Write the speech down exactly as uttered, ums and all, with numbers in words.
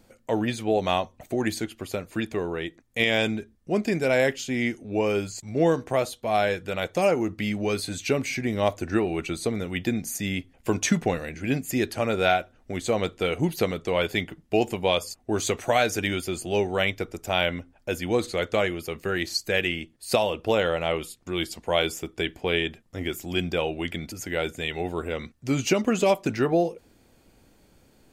a reasonable amount, forty-six percent free throw rate. And one thing that I actually was more impressed by than I thought I would be was his jump shooting off the dribble, which is something that we didn't see from two-point range. We didn't see a ton of that when we saw him at the Hoop Summit, though I think both of us were surprised that he was as low ranked at the time as he was, because I thought he was a very steady, solid player, and I was really surprised that they played, I think it's Lindell Wiggins is the guy's name, over him. Those jumpers off the dribble,